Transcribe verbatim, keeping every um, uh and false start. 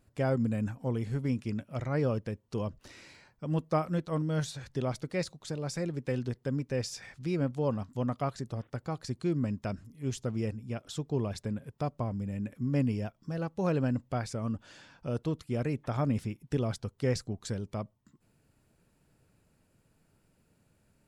käyminen oli hyvinkin rajoitettua. Mutta nyt on myös Tilastokeskuksella selvitelty, että miten viime vuonna, vuonna kaksituhattakaksikymmentä, ystävien ja sukulaisten tapaaminen meni. Ja meillä puhelimen päässä on tutkija Riitta Hanifi Tilastokeskukselta.